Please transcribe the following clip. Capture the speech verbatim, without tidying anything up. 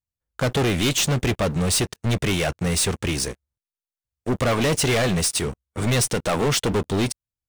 который вечно преподносит неприятные сюрпризы. Управлять реальностью, вместо того, чтобы плыть